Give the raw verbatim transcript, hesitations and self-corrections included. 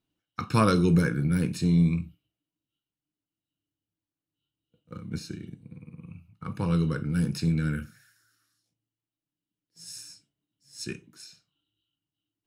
I probably go back to nineteen. Uh, let me see. I'll probably go back to nineteen ninety-six.